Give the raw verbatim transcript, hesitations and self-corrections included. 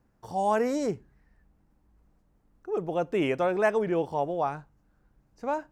คอดิก็เหมือนปกติตอนแรกๆก็วิดีโอคอลปะวะใช่ปะ